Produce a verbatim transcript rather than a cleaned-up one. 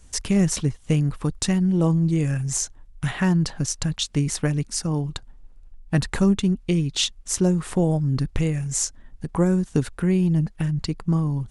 Scarcely think for ten long years a hand has touched these relics old, and coating each slow-formed appears the growth of green and antique mold.